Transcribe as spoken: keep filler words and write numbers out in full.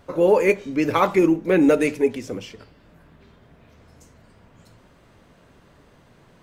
को एक विधा के रूप में न देखने की समस्या।